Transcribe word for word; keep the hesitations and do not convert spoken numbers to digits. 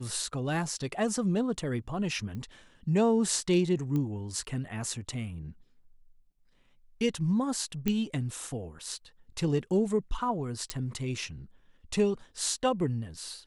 Scholastic, as of military punishment, no stated rules can ascertain. It must be enforced till it overpowers temptation, till stubbornness